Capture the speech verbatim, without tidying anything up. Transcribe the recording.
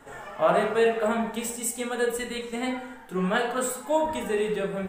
और एक बार हम किस चीज की मदद से देखते हैं? थ्रू माइक्रोस्कोप के जरिए जब हम